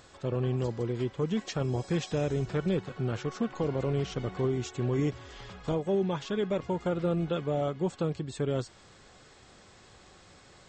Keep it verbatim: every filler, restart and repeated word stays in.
ترانه نابالغ تاجیک چند ماه پیش در اینترنت نشر شد. کاربران شبکه‌های اجتماعی غوغا و محشر برپا کردند و گفتند که بسیاری از